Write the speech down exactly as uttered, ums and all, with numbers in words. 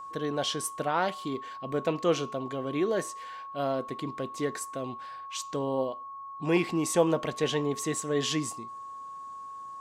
наши страхи, об этом тоже там говорилось э, таким подтекстом, что мы их несем на протяжении всей своей жизни.